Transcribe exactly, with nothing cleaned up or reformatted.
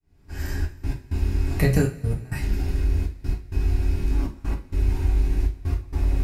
cái từ này